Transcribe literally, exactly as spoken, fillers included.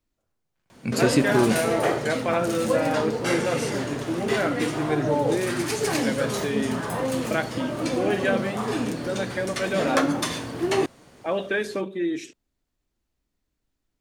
Não sei se tu. É a parada da otimização. Tipo, um é aquele primeiro jogo dele, né, vai ser fraquinho. O dois já vem dando aquela melhorada. A O três foi o que